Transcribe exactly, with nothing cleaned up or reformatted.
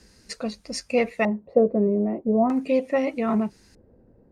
kasutas Keefe pseudonüüme Juan Keefe ja Anna